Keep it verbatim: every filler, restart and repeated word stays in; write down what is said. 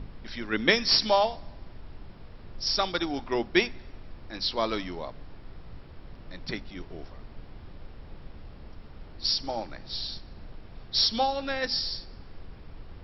If you remain small, somebody will grow big and swallow you up and take you over. Smallness. Smallness